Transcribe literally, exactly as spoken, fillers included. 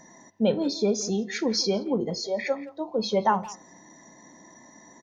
每位学习数学、物理的学生都会学到